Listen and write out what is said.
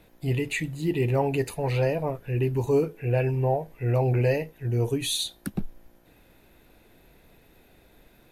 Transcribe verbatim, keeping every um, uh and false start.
Il étudie les langues étrangères, l'hébreu, l'allemand, l'anglais, le russe.